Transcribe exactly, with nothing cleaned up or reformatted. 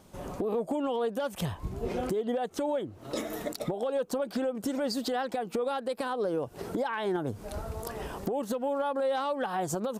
wuxuu ku noqday dadka dhibaato weyn boqol iyo toban kiiloomitir bay isu jiraan halkaan jooga hadda ka hadlayo iyo Caynabay buurta buur raableeya hawl haysa dad